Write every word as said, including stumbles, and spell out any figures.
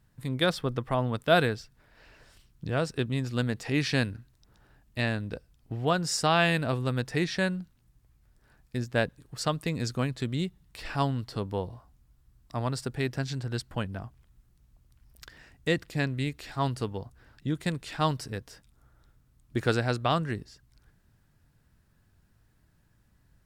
You can guess what the problem with that is. Yes, it means limitation. And one sign of limitation is that something is going to be countable. I want us to pay attention to this point now. It can be countable. You can count it because it has boundaries.